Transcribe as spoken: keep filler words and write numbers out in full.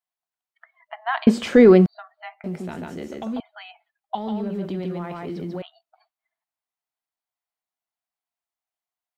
And that is true in some circumstances. Obviously, if all you ever do in life is wait,